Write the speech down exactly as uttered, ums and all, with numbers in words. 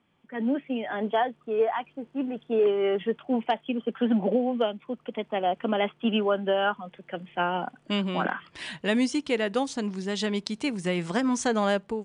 nous, c'est un jazz qui est accessible et qui est, je trouve, facile. C'est plus groove, un truc peut-être à la, comme à la Stevie Wonder, un truc comme ça. Mm-hmm. Voilà. La musique et la danse, ça ne vous a jamais quitté. Vous avez vraiment ça dans la peau.